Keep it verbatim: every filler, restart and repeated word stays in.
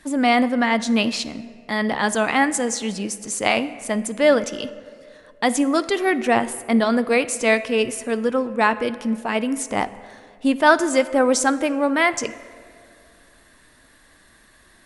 was a man of imagination, and, as our ancestors used to say, sensibility. As he looked at her dress and on the great staircase her little rapid, confiding step, he felt as if there were something romantic